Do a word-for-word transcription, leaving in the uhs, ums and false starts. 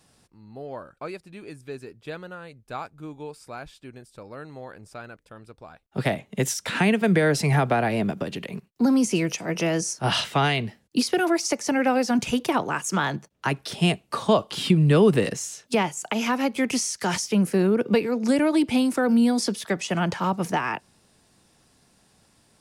more. All you have to do is visit gemini.google slash students to learn more and sign up. Terms apply. Okay, it's kind of embarrassing how bad I am at budgeting. Let me see your charges. Ugh, fine. You spent over six hundred dollars on takeout last month. I can't cook. You know this. Yes, I have had your disgusting food, but you're literally paying for a meal subscription on top of that.